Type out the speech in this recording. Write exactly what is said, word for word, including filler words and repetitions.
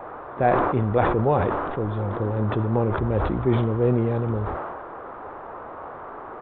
that in black and white, for example, and to the monochromatic vision of any animal.